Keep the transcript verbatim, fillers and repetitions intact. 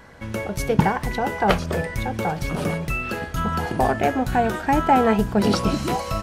落ちてた？ちょっと落ちてる。ちょっと落ちてる。これも早く変えたいな、引っ越しして。